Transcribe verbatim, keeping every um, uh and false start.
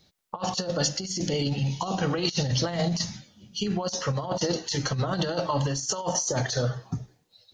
After participating in Operation Atlante, he was promoted to commander of the South Sector.